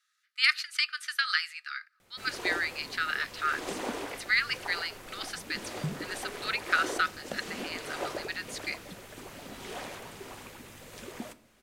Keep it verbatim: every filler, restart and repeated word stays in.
The action sequences are lazy though, almost mirroring each other at times. It's rarely thrilling nor suspenseful, and the supporting cast suffers at the hands of a limited script.